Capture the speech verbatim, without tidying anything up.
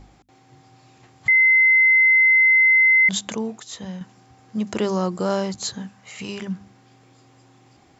инструкция не прилагается фильм